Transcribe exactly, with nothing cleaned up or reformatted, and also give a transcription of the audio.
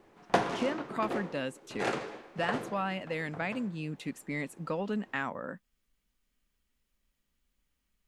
Kim Crawford does too. That's why they're inviting you to experience Golden Hour.